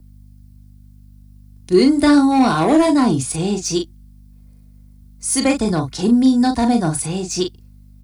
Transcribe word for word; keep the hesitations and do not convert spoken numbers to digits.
分断を煽らない政治。すべての県民のための政治。